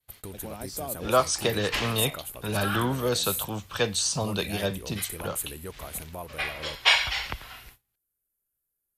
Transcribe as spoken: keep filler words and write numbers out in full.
Lorsqu'elle est unique, la louve se trouve près du centre de gravité du bloc.